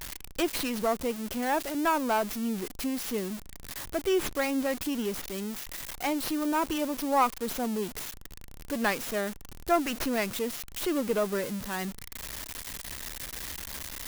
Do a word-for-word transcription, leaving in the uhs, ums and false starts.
if she's well taken care of and not allowed to use it too soon. But these sprains are tedious things, and she will not be able to walk for some weeks. Good night, sir. Don't be too anxious. She will get over it in time.